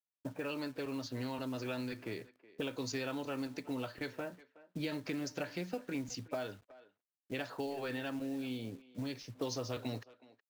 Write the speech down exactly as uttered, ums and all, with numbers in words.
que realmente era una señora más grande que, que la consideramos realmente como la jefa. Y aunque nuestra jefa principal era joven, era muy, muy exitosa, o sea, como que